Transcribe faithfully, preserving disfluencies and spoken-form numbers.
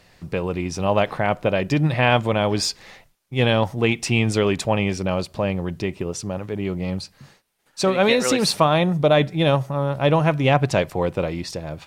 abilities and all that crap that I didn't have when I was, you know, late teens, early twenties, and I was playing a ridiculous amount of video games. So, I mean, it really seems fine, but I, you know, uh, I don't have the appetite for it that I used to have.